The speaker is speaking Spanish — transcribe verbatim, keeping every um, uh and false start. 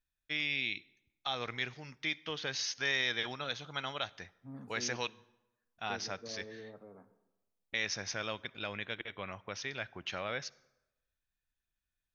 Y a dormir juntitos es de, de uno de esos que me nombraste. Mm, O ese sí, es otro. sí, Ah, sí, exacto, sí. David Herrera. Esa, esa es la, u- la única que conozco así, la escuchaba a veces.